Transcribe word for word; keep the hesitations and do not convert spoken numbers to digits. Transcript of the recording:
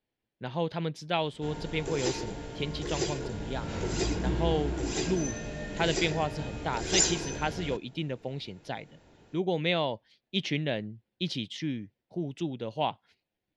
然后他们知道说这边会有什么天气状况怎么样，然后路它的变化是很大，所以其实它是有一定的风险在的。如果没有一群人一起去互助的话，